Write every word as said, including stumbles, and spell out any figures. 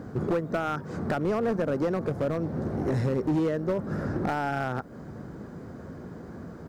cincuenta camiones de relleno que fueron eh, yendo a